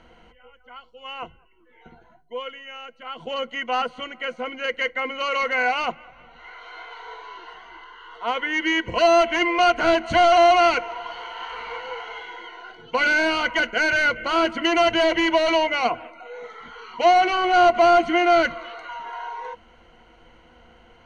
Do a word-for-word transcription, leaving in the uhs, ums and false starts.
गोलियां चाकुओं की बात सुन के समझे के कमजोर हो गया। अभी भी बहुत हिम्मत है। छह बड़े आके ठहरे। पांच मिनट अभी बोलूंगा बोलूंगा पांच मिनट।